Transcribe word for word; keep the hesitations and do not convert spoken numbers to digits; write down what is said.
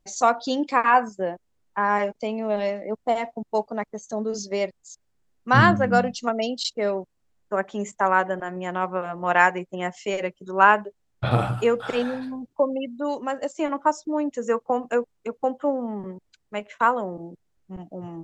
Só que em casa, ah, eu tenho, eu peco um pouco na questão dos verdes. Mas uhum. agora, ultimamente, que eu estou aqui instalada na minha nova morada e tem a feira aqui do lado, ah. eu tenho comido, mas assim, eu não faço muitas. Eu, com, eu, eu compro um, como é que fala? Um, um, um